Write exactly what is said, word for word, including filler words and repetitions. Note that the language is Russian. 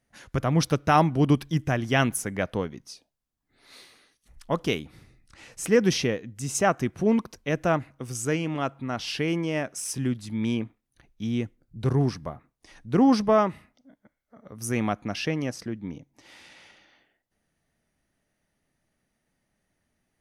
Потому что там будут итальянцы готовить. Окей. Следующее, десятый пункт — это взаимоотношения с людьми и дружба. Дружба, взаимоотношения с людьми.